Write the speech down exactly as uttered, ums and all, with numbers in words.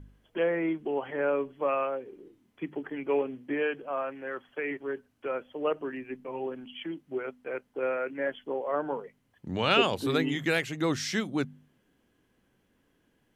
Today we'll have uh, people can go and bid on their favorite uh, celebrity to go and shoot with at the Nashville Armory. Wow! So, so then you can actually go shoot with